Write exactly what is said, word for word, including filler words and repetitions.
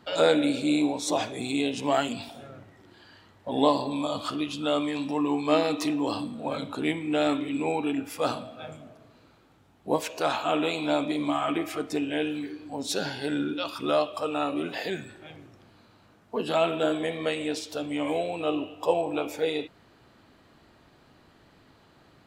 آله وصحبه أجمعين. اللهم أخرجنا من ظلمات الوهم وأكرمنا بنور الفهم وافتح علينا بمعرفة العلم وسهل أخلاقنا بالحلم واجعلنا ممن يستمعون القول فيتبعون